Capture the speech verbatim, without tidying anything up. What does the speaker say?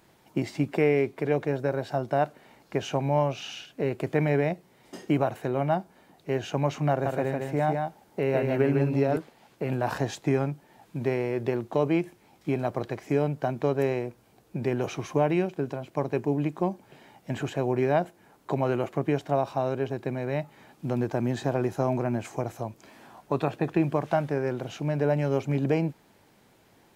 Y sí que creo que es de resaltar que somos, eh, que T M B y Barcelona eh, somos una referencia eh, a nivel mundial en la gestión de, del COVID y en la protección tanto de, de los usuarios del transporte público en su seguridad como de los propios trabajadores de T M B, donde también se ha realizado un gran esfuerzo. Otro aspecto importante del resumen del año dos mil veinte